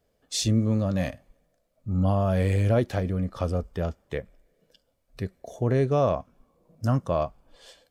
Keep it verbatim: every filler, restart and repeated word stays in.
新聞がね、まあ、えらい大量に飾ってあって、で、これが、なんか、